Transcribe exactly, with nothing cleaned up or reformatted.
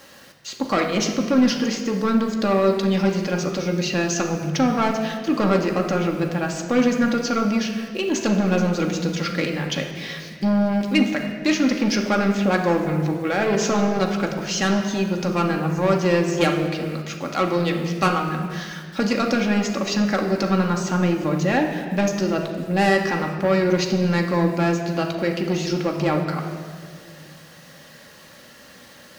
Spokojnie, jeśli popełniasz któryś z tych błędów, to, to nie chodzi teraz o to, żeby się samobiczować, tylko chodzi o to, żeby teraz spojrzeć na to, co robisz i następnym razem zrobić to troszkę inaczej. Więc tak, pierwszym takim przykładem flagowym w ogóle są na przykład owsianki gotowane na wodzie z jabłkiem na przykład, albo nie wiem, z bananem. Chodzi o to, że jest to owsianka ugotowana na samej wodzie, bez dodatku mleka, napoju roślinnego, bez dodatku jakiegoś źródła białka.